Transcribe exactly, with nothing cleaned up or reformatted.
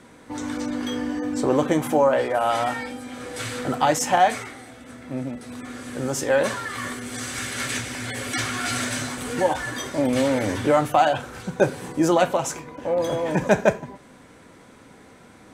So we're looking for a uh, an ice hag mm-hmm. in this area. Whoa! Oh no! You're on fire. Use a life flask. Oh no!